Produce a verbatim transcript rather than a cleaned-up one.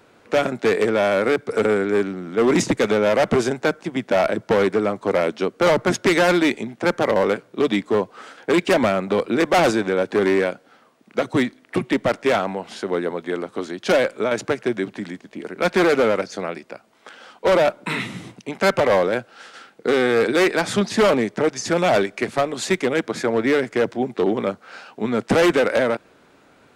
È la, l'euristica della rappresentatività e poi dell'ancoraggio, però per spiegarli in tre parole lo dico richiamando le basi della teoria da cui tutti partiamo, se vogliamo dirla così, cioè la expected utility theory, la teoria della razionalità. Ora, in tre parole, eh, le assunzioni tradizionali che fanno sì che noi possiamo dire che appunto una, un trader era